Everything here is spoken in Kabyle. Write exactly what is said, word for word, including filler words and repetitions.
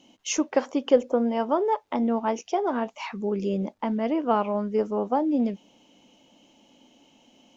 Cukkeɣ tikkelt-nniḍen ad nuɣal kan ɣer teḥbulin, amer iḍerrun d iḍuḍan n yinebgawen.